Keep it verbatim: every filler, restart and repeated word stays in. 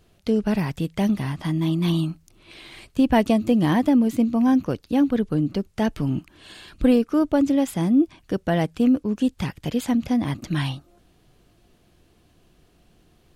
Tu barati tangga dan lain-lain. Di bagian tengah ada mesin pengangkut yang berbentuk tabung. Berikut penjelasan Kepala Tim Ugi Tak dari Samtan Atmain.